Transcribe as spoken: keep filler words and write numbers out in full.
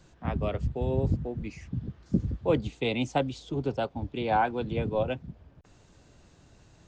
Agora ficou, ficou o bicho. Pô, diferença absurda, tá? Comprei água ali agora.